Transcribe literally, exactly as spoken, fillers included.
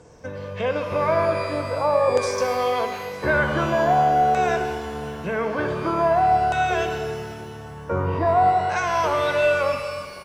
And the voices all start circling and whispering.